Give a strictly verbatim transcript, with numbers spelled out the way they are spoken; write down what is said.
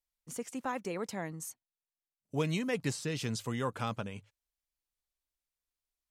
sixty-five day returns. When you make decisions for your company,